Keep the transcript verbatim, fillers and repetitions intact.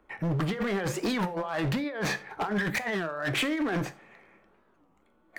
and giving us evil ideas, understanding our achievements,